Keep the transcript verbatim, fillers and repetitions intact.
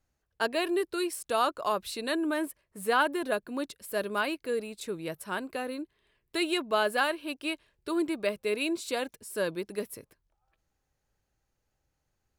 اگر نہٕ تُہۍ سٹاک آپشنَن منٛز زیادٕ رقمٕچ سرمایہِ کٲری چھِو یژھان کٔرٕنۍ تہٕ یہِ بازار ہٮ۪کہِ تُہنٛدِ بہترین شرط ثٲبت گٔژھتھ۔